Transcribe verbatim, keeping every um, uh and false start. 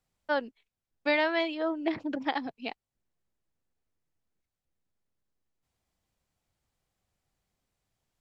Pero me dio una rabia.